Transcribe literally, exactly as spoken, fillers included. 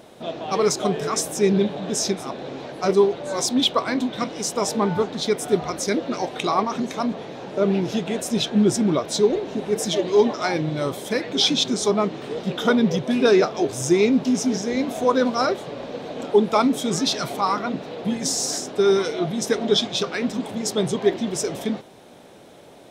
Aber das Kontrastsehen nimmt ein bisschen ab. Also was mich beeindruckt hat, ist, dass man wirklich jetzt dem Patienten auch klar machen kann, ähm, hier geht es nicht um eine Simulation, hier geht es nicht um irgendeine Fake-Geschichte, sondern die können die Bilder ja auch sehen, die sie sehen vor dem Ralf und dann für sich erfahren, wie ist, äh, wie ist der unterschiedliche Eindruck, wie ist mein subjektives Empfinden.